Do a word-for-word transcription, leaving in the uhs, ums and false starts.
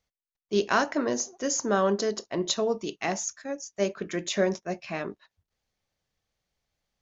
The alchemists dismounted and told the Ascats they could return to their camp.